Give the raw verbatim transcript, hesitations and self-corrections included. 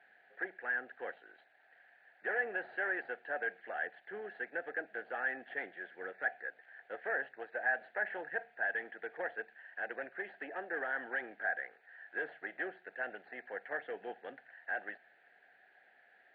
Pre-planned courses. During this series of tethered flights, two significant design changes were effected. The first was to add special hip padding to the corset and to increase the underarm ring padding. This reduced the tendency for torso movement and... Re-